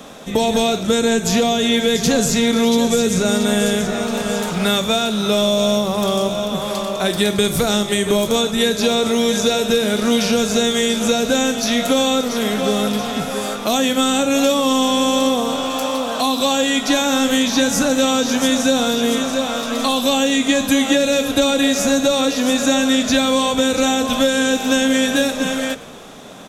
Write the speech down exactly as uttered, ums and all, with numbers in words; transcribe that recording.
بابات بره جایی به کسی رو بزنه، نه والله اگه بفهمی بابات یه جا رو زده، روشو زمین زدن چی کار میکنی؟ آی مردم، آقایی که همیشه صداش میزنی، آقایی که تو گرفتاری صداش میزنی جواب رد بهت نمیده.